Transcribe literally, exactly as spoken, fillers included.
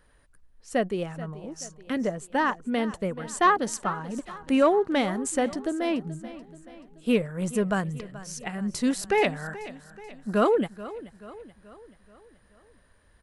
said the animals, and as that meant they were satisfied, the old man said to the maiden, "Here is abundance, and to spare. Go now."